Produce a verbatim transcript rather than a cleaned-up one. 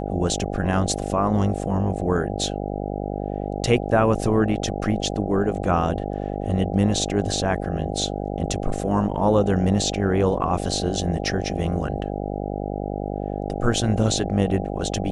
who was to pronounce the following form of words: "Take thou authority to preach the word of God and administer the sacraments, and to perform all other ministerial offices in the Church of England." The person thus admitted was to be